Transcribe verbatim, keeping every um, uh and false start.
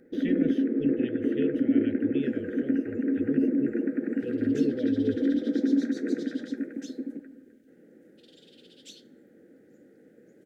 Les seves contribucions a l'anatomia dels ossos i músculs són molt valuoses.